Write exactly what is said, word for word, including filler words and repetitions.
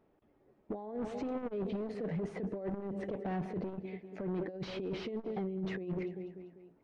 Wallenstein made use of his subordinate's capacity for negotiation and intrigue.